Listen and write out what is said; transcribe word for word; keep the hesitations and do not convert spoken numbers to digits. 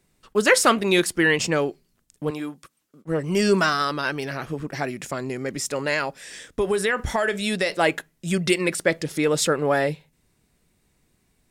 Was there something you experienced, you know, when you were a new mom? I mean, how, how do you define new? Maybe still now. But was there a part of you that, like, you didn't expect to feel a certain way?